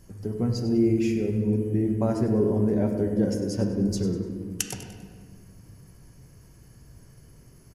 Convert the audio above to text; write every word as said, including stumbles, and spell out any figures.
Reconciliation would be possible only after justice had been served.